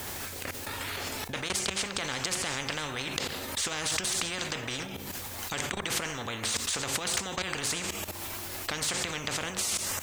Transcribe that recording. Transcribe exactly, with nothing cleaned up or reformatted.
The base station can adjust the antenna weight so as to steer the beam at two different mobiles. So the first mobile receives constructive interference